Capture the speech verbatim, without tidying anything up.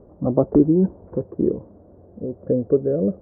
na bateria. Tá aqui, ó, o tempo dela.